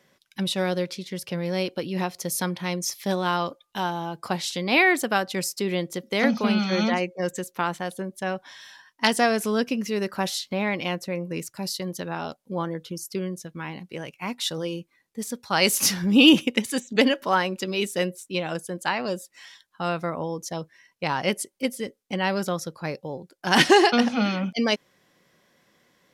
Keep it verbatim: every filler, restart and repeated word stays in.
I'm sure other teachers can relate, but you have to sometimes fill out uh, questionnaires about your students if they're mm-hmm. going through a diagnosis process. And so as I was looking through the questionnaire and answering these questions about one or two students of mine, I'd be like, actually, this applies to me. This has been applying to me since, you know, since I was however old. So yeah, it's, it's, and I was also quite old uh, mm-hmm. in my